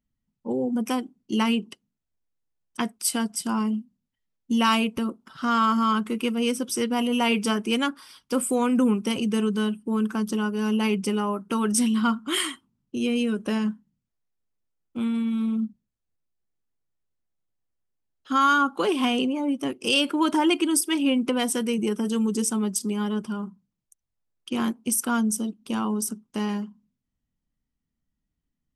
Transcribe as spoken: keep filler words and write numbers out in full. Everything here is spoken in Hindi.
ओ मतलब लाइट। अच्छा अच्छा। लाइट। हाँ हाँ, क्योंकि भैया सबसे पहले लाइट जाती है ना, तो फोन ढूंढते हैं इधर उधर, फोन कहाँ चला गया, लाइट जलाओ, टॉर्च जला। यही होता है। हम्म। हाँ, कोई है ही नहीं अभी तक। एक वो था लेकिन उसमें हिंट वैसा दे दिया था जो मुझे समझ नहीं आ रहा था। क्या इसका आंसर क्या हो सकता है?